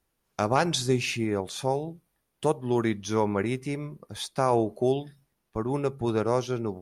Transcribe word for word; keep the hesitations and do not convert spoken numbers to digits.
Abans d'eixir el sol, tot l'horitzó marítim està ocult per una poderosa núvol.